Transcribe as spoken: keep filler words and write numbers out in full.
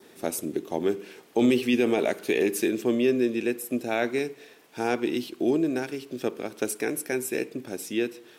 fassen bekomme, um mich wieder mal aktuell zu informieren, denn die letzten Tage habe ich ohne Nachrichten verbracht, was ganz, ganz selten passiert.